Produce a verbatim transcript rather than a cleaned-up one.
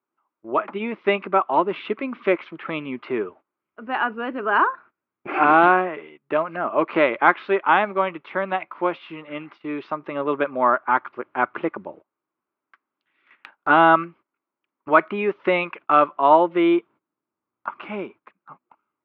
What do you think about all the shipping fics between you two? I don't know. Okay, actually, I'm going to turn that question into something a little bit more apl applicable. Um, what do you think of all the... Okay,